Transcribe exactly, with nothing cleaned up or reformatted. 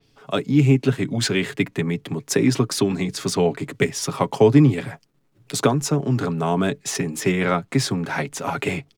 Eine einheitliche Ausrichtung, damit man die Seisler Gesundheitsversorgung besser koordinieren kann. Das Ganze unter dem Namen Sensera Gesundheits A G.